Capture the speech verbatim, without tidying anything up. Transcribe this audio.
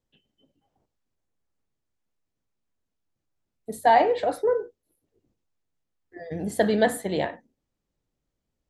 لسه عايش اصلا؟ مم. لسه بيمثل يعني؟